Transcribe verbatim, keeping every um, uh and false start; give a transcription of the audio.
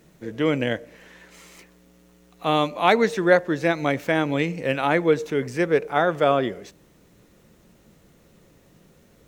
they're doing there. Um, I was to represent my family, and I was to exhibit our values.